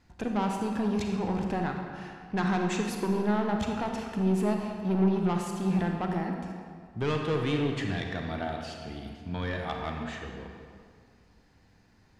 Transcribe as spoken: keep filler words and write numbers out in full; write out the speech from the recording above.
Básníka Jiřího Ortena. Na Hanuše vzpomíná například v knize Je mojí vlastí hrad baget. Bylo to výlučné kamarádství, moje a Hanušovo.